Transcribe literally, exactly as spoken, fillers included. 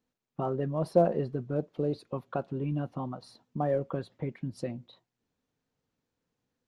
Valdemosa is the birthplace of Catalina Thomas, Mallorca's patron saint.